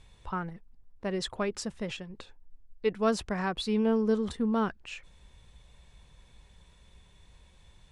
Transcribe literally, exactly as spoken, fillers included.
upon it. That is quite sufficient. It was perhaps even a little too much.